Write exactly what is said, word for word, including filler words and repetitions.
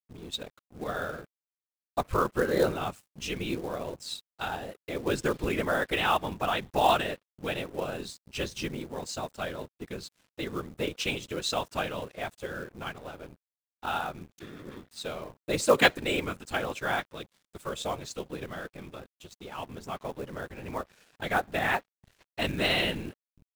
music were, appropriately enough, Jimmy Eat World's. Uh, it was their Bleed American album, but I bought it when it was just Jimmy Eat World self-titled, because they re- they changed to a self-titled after nine eleven. Um, so they still kept the name of the title track. Like, the first song is still Bleed American, but just the album is not called Bleed American anymore. I got that. And then